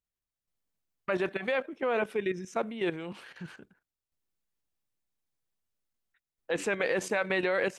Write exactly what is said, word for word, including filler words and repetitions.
Mas já teve época que eu era feliz e sabia, viu? Essa é, essa é a melhor, essa